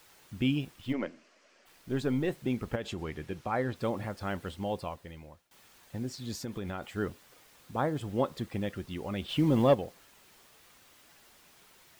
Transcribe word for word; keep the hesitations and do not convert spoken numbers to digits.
Be human. There's a myth being perpetuated that buyers don't have time for small talk anymore. And this is just simply not true. Buyers want to connect with you on a human level.